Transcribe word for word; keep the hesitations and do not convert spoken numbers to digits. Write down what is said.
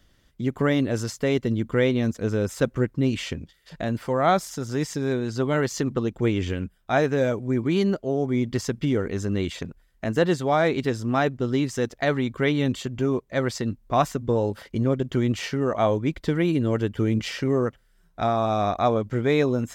Ukraine as a state and Ukrainians as a separate nation. And for us, this is a very simple equation. Either we win or we disappear as a nation. And that is why it is my belief that every Ukrainian should do everything possible in order to ensure our victory, in order to ensure uh, our prevalence